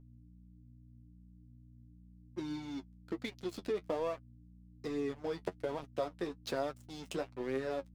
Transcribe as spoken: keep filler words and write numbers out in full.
Y creo que incluso te dejaba eh, modificar bastante el chasis, las ruedas,